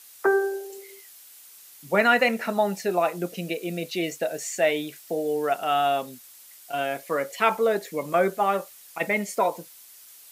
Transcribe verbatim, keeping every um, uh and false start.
When I then come on to like looking at images that are, say, for um, uh, for a tablet or a mobile, I then start to